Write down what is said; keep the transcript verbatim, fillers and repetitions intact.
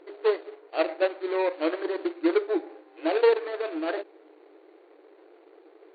అర్ధంకిలో నడుమిరెడ్డి గెలుపు నల్లేరు మీద నడ